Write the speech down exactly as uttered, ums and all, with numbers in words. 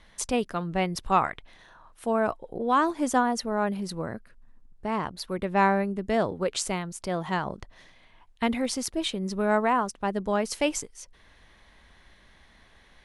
stake on Ben's part, for while his eyes were on his work, Babs were devouring the bill which Sam still held, and her suspicions were aroused by the boys' faces.